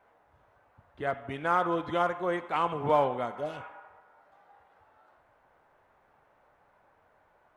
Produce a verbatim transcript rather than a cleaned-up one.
क्या बिना रोजगार को एक काम हुआ होगा क्या?